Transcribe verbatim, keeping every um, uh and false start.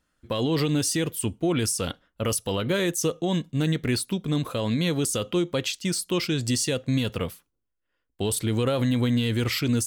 Положено сердцу полиса, располагается он на неприступном холме высотой почти сто шестьдесят метров. После выравнивания вершины